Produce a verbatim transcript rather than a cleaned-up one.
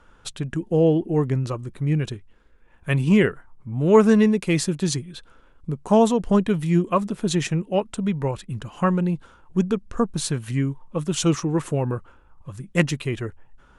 to all organs of the community. And here, more than in the case of disease, the causal point of view of the physician ought to be brought into harmony with the purposive view of the social reformer, of the educator,